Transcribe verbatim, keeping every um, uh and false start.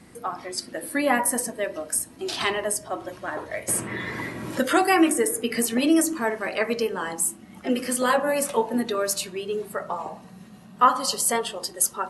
authors for the free access of their books in Canada's public libraries. The program exists because reading is part of our everyday lives and because libraries open the doors to reading for all. Authors are central to this population.